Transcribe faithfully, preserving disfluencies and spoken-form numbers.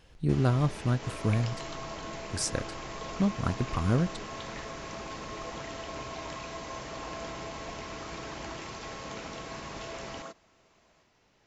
"You laugh like a friend," he said, "not like a pirate."